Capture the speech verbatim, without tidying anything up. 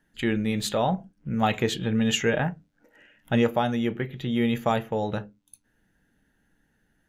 during the install, in my case it's administrator, and you'll find the Ubiquiti Unify folder.